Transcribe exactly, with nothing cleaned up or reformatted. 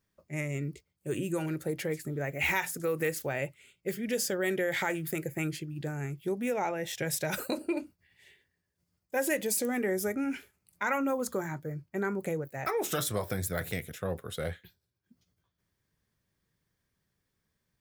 and your ego want to play tricks and be like, it has to go this way. If you just surrender how you think a thing should be done, you'll be a lot less stressed out. That's it. Just surrender. It's like, mm, I don't know what's going to happen, and I'm okay with that. I don't stress about things that I can't control, per se.